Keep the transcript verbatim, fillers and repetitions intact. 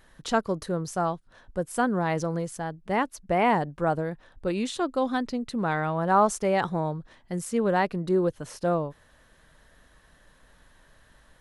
chuckled to himself, but Sunrise only said, "That's bad, brother, but you shall go hunting tomorrow, and I'll stay at home and see what I can do with the stove."